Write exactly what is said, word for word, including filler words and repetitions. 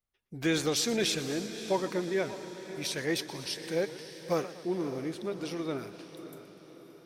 Des del seu naixement poc ha canviat i segueix constret per un urbanisme desordenat.